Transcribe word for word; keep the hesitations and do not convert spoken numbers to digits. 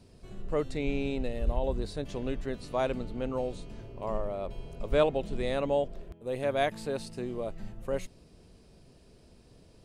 Protein and all of the essential nutrients, vitamins, minerals are uh, available to the animal. They have access to uh, fresh